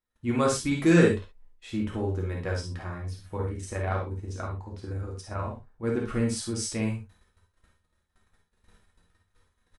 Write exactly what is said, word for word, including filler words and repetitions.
You must be good, she told him a dozen times before he set out with his uncle to the hotel where the prince was staying.